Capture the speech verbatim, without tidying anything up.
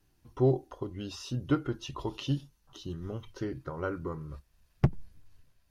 Poe produit ici deux petits croquis qui montés dans l'album.